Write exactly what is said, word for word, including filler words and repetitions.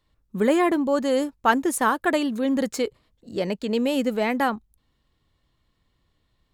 விளையாடும்போது பந்து சாக்கடையில் விழுந்துருச்சு. எனக்கு இனிமே இது வேண்டாம்.